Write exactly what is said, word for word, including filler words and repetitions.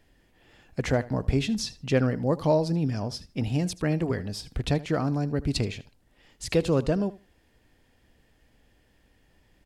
Attract more patients, generate more calls and emails, enhance brand awareness, protect your online reputation. Schedule a demo.